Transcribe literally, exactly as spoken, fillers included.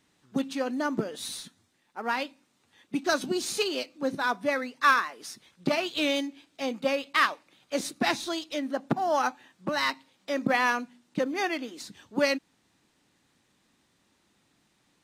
with your numbers, all right? Because we see it with our very eyes, day in and day out, especially in the poor black and brown communities, when